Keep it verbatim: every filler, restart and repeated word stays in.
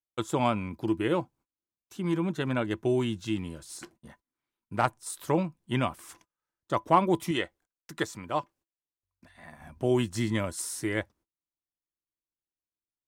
결성한 그룹이에요. 팀 이름은 재미나게 보이지니어스. 예. Not strong enough. 자, 광고 뒤에 듣겠습니다. 네, 보이지니어스의